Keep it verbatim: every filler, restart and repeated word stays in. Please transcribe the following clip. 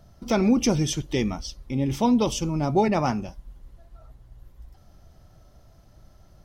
Me gustan muchos de sus temas, en el fondo son una buena banda.